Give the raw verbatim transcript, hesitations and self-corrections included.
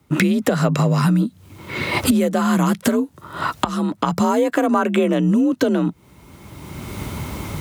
भीतः भवामि यदा रात्रौ अहम् अपायकरमार्गेण नूतनं